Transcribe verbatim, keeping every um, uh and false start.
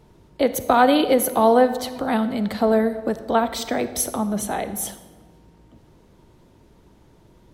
Its body is olive to brown in color with black stripes on the sides.